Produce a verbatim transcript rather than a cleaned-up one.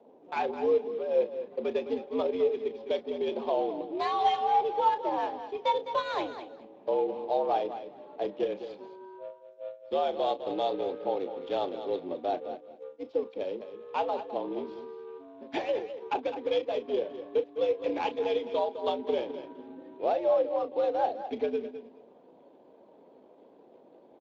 I would, uh, but I think Maria is expecting me at home. No, I already talked to her. She said it's fine. Oh, all right, I guess. Sorry about the My Little Pony pajamas. Those are my backpack. It's okay. I like ponies. Hey, I've got a great idea. Let's play Imaginary Dolph Lundgren. Why you always want to play that? Because it's...